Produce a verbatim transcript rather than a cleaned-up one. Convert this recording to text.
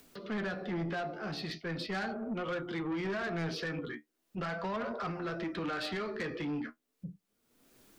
Per activitat assistencial no retribuïda en el centre, d'acord amb la titulació que tinga.